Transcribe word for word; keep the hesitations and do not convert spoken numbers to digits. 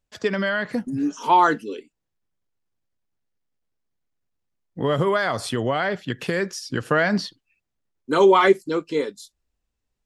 in America? Hardly. Well, who else? Your wife, your kids, your friends? No wife, no kids.